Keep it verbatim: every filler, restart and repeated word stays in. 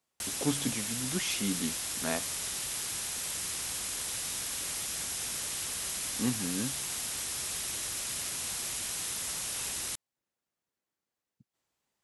O custo de vida do Chile, né. Uhum.